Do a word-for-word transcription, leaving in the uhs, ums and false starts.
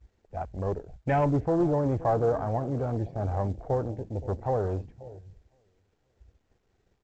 that motor. Now, before we go any farther, I want you to understand how important the propeller is